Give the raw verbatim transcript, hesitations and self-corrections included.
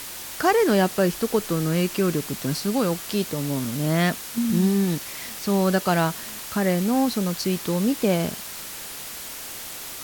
彼のやっぱり一言の影響力っていうのはすごい大きいと思うのね、うんうん、そうだから彼のそのツイートを見て